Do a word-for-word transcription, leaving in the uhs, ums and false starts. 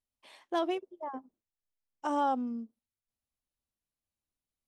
เราพี่เมียเอ่อ